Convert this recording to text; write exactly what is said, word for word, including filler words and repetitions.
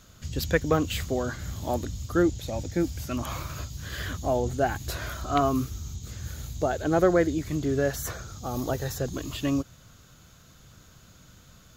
just pick a bunch for all the groups, all the coops, and all, all of that. Um, but another way that you can do this, um, like I said, mentioning